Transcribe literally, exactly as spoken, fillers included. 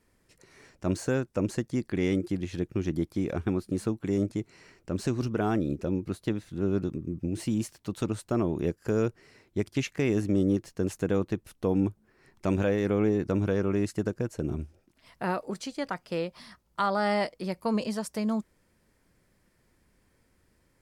Tam se, tam se ti klienti, když řeknu, že děti a nemocní jsou klienti, tam se hůř brání, tam prostě musí jíst to, co dostanou. Jak, jak těžké je změnit ten stereotyp v tom, tam hraje roli, tam hraje roli jistě také cena. Určitě taky, ale jako my i za stejnou